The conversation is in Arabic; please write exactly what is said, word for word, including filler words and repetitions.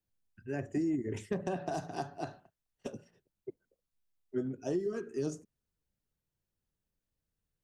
لا كتير. من ايوه يا اسطى.